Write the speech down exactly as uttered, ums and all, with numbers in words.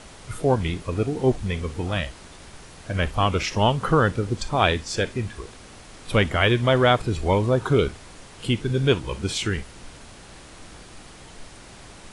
before me a little opening of the land, and I found a strong current of the tide set into it, so I guided my raft as well as I could, keep in the middle of the stream.